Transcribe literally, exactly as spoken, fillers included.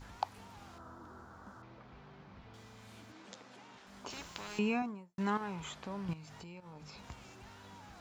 типа я не знаю что мне сделать